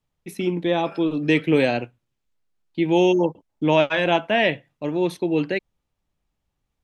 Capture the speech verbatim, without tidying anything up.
scene पे आप देख लो यार, कि वो लॉयर आता है और वो उसको बोलता है